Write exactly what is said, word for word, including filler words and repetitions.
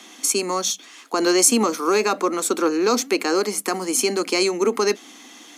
Decimos, cuando decimos ruega por nosotros los pecadores, estamos diciendo que hay un grupo de